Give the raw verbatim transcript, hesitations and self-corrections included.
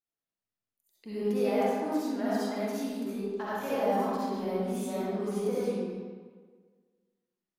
Le théâtre continua son activité après la vente de la Louisiane aux États-Unis.